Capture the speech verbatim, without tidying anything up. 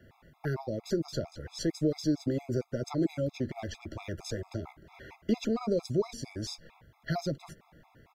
Xbox and successor. Six voices means that that's how many notes you can actually play at the same time. Each one of those voices has a